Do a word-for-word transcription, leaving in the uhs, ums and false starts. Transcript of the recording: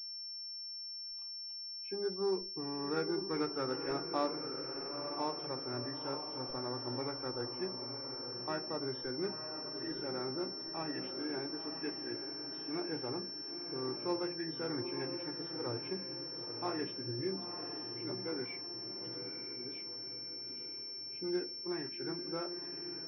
Şimdi bu e, verdiğimiz bacaklardaki yani alt, alt tarafına, yani bilgisayar taraflarına bakan bacaklardaki I P adreslerini bilgisayarlarınızın A geçtiği yani desktop gateway kısmına yazalım. E, soldaki bilgisayarım için yani üç nokta sıfır A için A geçti dediğimiz üç nokta beş. Şimdi buna geçelim. Bu da